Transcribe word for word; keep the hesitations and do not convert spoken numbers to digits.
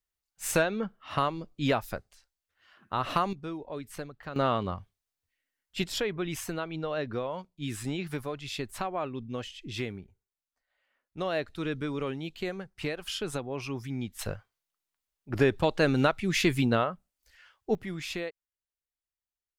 Sem, Ham i Jafet. A Ham był ojcem Kanaana. Ci trzej byli synami Noego i z nich wywodzi się cała ludność ziemi. Noe, który był rolnikiem, pierwszy założył winnicę. Gdy potem napił się wina, upił się